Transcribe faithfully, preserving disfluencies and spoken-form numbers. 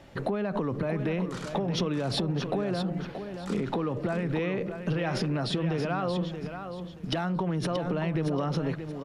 escuelas, con los planes de consolidación de escuelas, eh, con los planes de reasignación de grados. Ya han comenzado planes de mudanza de escuelas.